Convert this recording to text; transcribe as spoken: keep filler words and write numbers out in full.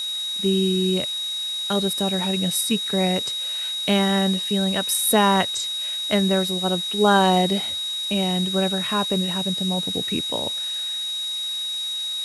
the eldest daughter having a secret and feeling upset, and there was a lot of blood, and whatever happened, it happened to multiple people.